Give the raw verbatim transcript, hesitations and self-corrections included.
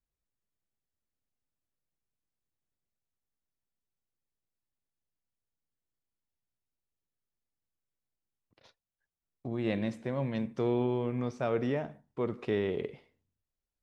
Uy, en este momento no sabría porque